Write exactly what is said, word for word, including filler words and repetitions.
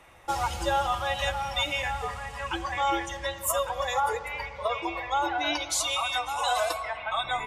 احجام لميتك حق ما جبت سويتك رغم ما فيك شي انا